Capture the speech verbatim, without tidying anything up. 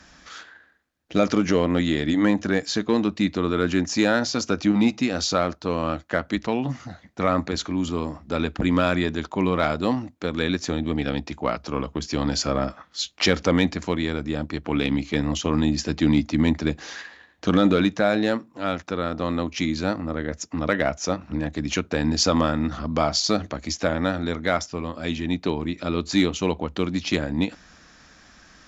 L'altro giorno, ieri, mentre secondo titolo dell'agenzia ANSA, Stati Uniti, assalto a Capitol, Trump escluso dalle primarie del Colorado per le elezioni duemilaventiquattro. La questione sarà certamente foriera di ampie polemiche, non solo negli Stati Uniti, mentre tornando all'Italia, altra donna uccisa, una ragazza, una ragazza neanche diciottenne, Saman Abbas, pakistana, l'ergastolo ai genitori, allo zio solo quattordici anni,